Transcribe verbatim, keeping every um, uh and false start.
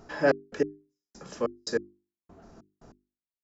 have pigs for sale.